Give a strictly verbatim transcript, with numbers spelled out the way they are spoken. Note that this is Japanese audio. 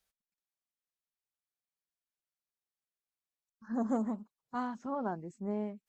ああ、そうなんですね。